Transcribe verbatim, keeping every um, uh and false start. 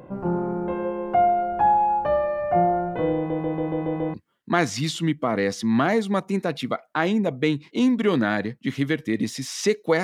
Mas isso me parece mais uma tentativa, ainda bem embrionária, de reverter esse sequestro